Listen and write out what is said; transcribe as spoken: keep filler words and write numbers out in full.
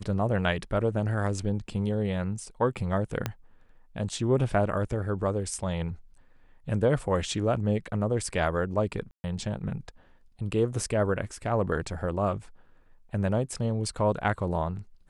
another knight better than her husband King Uriens or King Arthur, and she would have had Arthur her brother slain, and therefore she let make another scabbard like it by enchantment, and gave the scabbard Excalibur to her love, and the knight's name was called Accolon,